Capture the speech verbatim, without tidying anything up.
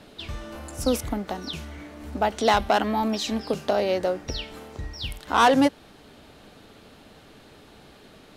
చూసుకుంటాను. బట్టల వ్యాపారమో మిషన్ కుట్టో ఏదో ఒకటి. వాళ్ళ మీద